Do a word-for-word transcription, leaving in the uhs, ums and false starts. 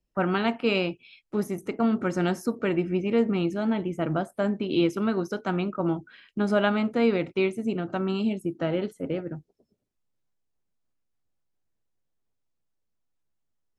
forma en la que pusiste como personas súper difíciles me hizo analizar bastante y eso me gustó también como no solamente divertirse, sino también ejercitar el cerebro.